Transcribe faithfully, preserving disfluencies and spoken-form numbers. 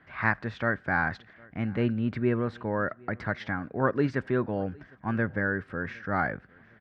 have to start fast, and they need to be able to score a touchdown or at least a field goal on their very first drive.